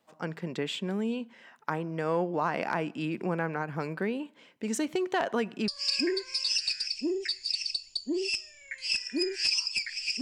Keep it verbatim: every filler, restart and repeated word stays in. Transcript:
unconditionally. I know why I eat when I'm not hungry, because I think that like